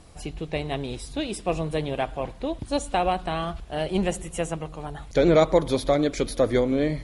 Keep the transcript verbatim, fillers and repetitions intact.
Tutaj na miejscu i sporządzeniu raportu została ta inwestycja zablokowana. Ten raport zostanie przedstawiony